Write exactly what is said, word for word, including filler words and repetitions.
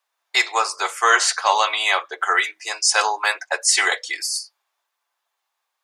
It was the first colony of the Corinthian settlement at Syracuse.